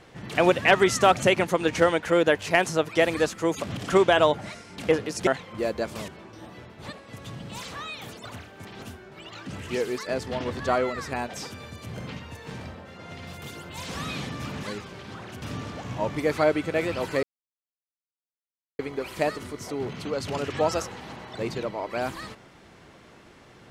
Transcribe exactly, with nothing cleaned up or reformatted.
And with every stock taken from the German crew, their chances of getting this crew crew battle is, is yeah, definitely. Here is S one with the gyro in his hands. Okay. Oh, P K Fire be connected. Okay. Giving the Phantom Foots to, to S one in the process. Late hit of our bear.